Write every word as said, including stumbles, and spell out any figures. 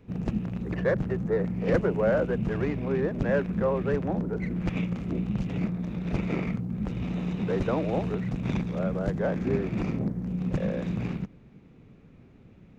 Except that they're everywhere, that the reason we're in there is because they want us. They don't want us. Well, I got you. Uh,